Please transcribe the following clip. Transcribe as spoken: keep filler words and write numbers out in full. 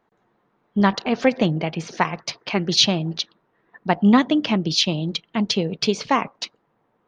Not everything that is fact can be changed, but nothing can be changed until it is fact.